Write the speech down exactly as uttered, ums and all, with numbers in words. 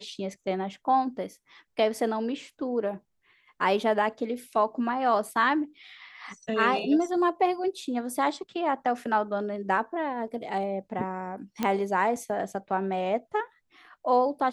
caixinhas que tem nas contas, porque aí você não mistura. Aí já dá aquele foco maior, sabe? Aí, Sei. mas uma perguntinha, você acha que até o final do ano dá para para realizar essa, essa tua meta? Ou tu